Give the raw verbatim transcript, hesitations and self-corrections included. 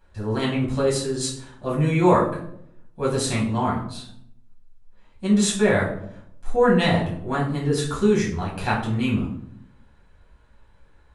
to the landing places of New York or the Saint Lawrence. In despair, poor Ned went into seclusion like Captain Nemo.